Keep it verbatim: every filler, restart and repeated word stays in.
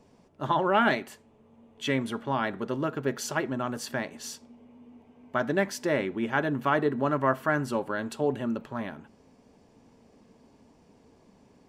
"All right," James replied with a look of excitement on his face. By the next day, we had invited one of our friends over and told him the plan.